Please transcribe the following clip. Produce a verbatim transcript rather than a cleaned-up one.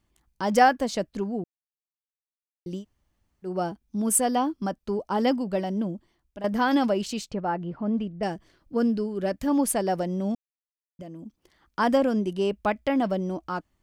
ಅಜಾತಶತ್ರುವು ಲಿರುವ ಮುಸಲ ಮತ್ತು ಅಲಗುಗಳನ್ನು ಪ್ರಧಾನ ವೈಶಿಷ್ಟ್ಯವಾಗಿ ಹೊಂದಿದ್ದ ಒಂದು ರಥಮುಸಲವನ್ನೂ ಹೊಂದಿದ್ದನು, ಅದರೊಂದಿಗೆ ಪಟ್ಟಣವನ್ನು ಆಕ್ರಮಿಸಿದನು.